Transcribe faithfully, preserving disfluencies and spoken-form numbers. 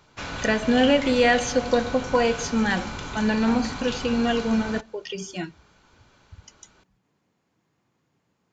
Tras nueve días su cuerpo fue exhumado, cuando no mostró signo alguno de pudrición.